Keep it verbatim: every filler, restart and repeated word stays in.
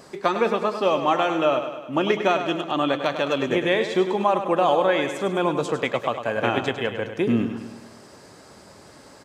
Congress versus Madal Mallikarjun ಅನ್ನೋ ಲೆಕ್ಕಾಚಾರದಲ್ಲಿ ಇದೆ. ಶಿವಕುಮಾರ್ ಕೂಡ ಅವರ ಹೆಸರ ಮೇಲೆ ಒಂದಷ್ಟು ಟೇಕ್ ಆಫ್ ಆಗ್ತಾ ಇದ್ದಾರೆ ಬಿಜೆಪಿ ಅಭ್ಯರ್ಥಿ.